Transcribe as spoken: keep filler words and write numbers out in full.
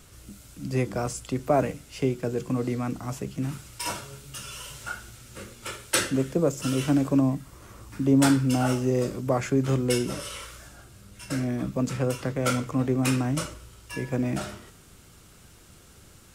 যে কাজটি পারে সেই কাজের কোনো ডিমান্ড আছে কিনা। দেখতে পাচ্ছেন এখানে কোনো ডিমান্ড নাই যে বাসুই ধরলেই পঞ্চাশ হাজার টাকা, এমন কোনো ডিমান্ড নাই। এখানে